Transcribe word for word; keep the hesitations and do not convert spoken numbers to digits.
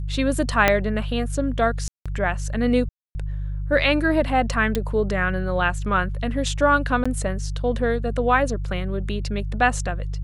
She was attired in a handsome dark silk dress and a new cap. Her anger had had time to cool down in the last month, and her strong common sense told her that the wiser plan would be to make the best of it.